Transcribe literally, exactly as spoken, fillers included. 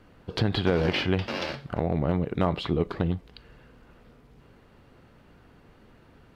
Attend to that actually. I won't mind. No, I'm still look clean.